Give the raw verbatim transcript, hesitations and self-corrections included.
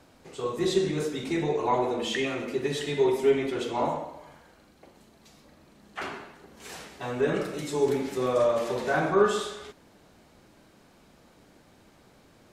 So this is the U S B cable along with the machine, and this cable is three meters long. And then it will be the, for dampers.